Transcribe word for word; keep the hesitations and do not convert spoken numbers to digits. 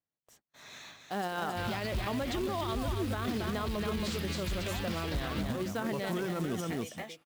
Ee, yani amacım da o, anladın mı? Ben hani inanmadığım bir şeyde çalışmak istemem yani. O yüzden hani...